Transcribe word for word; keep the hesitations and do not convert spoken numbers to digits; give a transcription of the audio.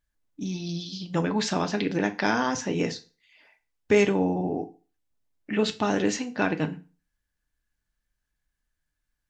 y no me gustaba salir de la casa y eso. Pero los padres se encargan.